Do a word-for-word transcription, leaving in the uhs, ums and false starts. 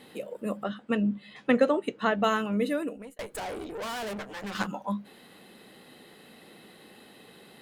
เดี๋ยวนึกออกเปล่าคะมันมันก็ต้องผิดพลาดบ้างมันไม่ใช่ว่าหนูไม่ใส่ใจหรือว่าอะไรแบบนั้นน่ะค่ะหมอ